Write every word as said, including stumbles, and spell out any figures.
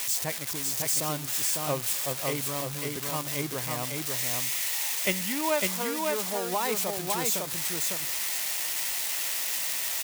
technically the son, the son of, of Abram, of who would become Abraham. Abraham. And you have and heard you have your whole life, your whole up, into life up into a certain